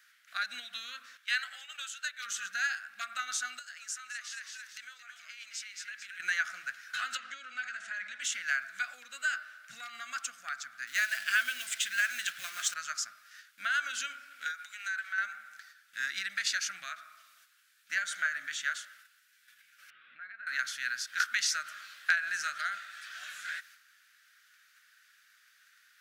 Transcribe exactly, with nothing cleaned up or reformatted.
Aydın olduğu, yəni onun özü də görürsünüz də, danışanda insan demək olar ki, eyni şeycilər bir-birinə yaxındır. Ancaq görün nə qədər fərqli bir şeylərdir və orada da planlama çox vacibdir. Yəni həmin o fikirləri necə planlaşdıracaqsan. Mənim özüm, bu günlərim mənim iyirmi beş yaşım var. Deyərsiniz mən iyirmi beş yaş. Nə qədər yaşayarız? qırx beş saat, əlli saat, ha?